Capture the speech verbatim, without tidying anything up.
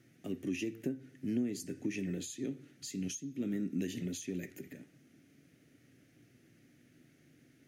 El projecte no és de cogeneració, sinó simplement de generació elèctrica.